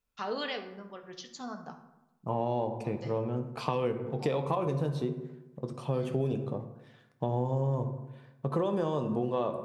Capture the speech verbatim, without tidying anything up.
가을에 우는 거를 추천한다. 어, 오케이. 어때? 그러면 가을. 오케이. 어, 어, 가을 괜찮지. 나도 가을 응. 좋으니까. 어, 아, 그러면 뭔가